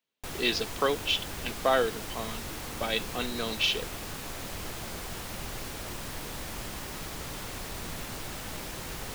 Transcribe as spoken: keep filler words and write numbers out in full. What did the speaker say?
is approached and fired upon by an unknown ship.